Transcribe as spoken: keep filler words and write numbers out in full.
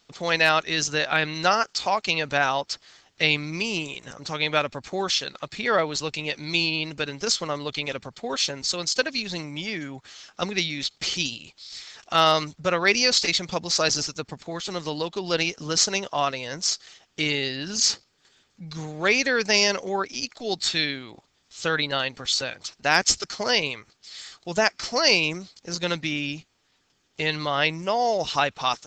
point out is that I'm not talking about a mean. I'm talking about a proportion. Up here I was looking at mean, but in this one I'm looking at a proportion. So instead of using mu, I'm going to use P. Um, but a radio station publicizes that the proportion of the local li listening audience is greater than or equal to thirty-nine percent. That's the claim. Well, that claim is going to be in my null hypothesis.